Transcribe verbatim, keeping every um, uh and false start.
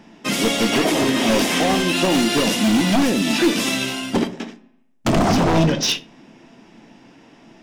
With the victory of Hong Song Jiao, you win!